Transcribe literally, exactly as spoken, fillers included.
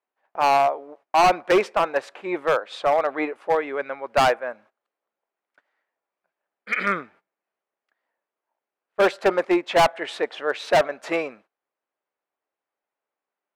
uh, on based on this key verse. So I want to read it for you and then we'll dive in. First Timothy chapter six, verse seventeen.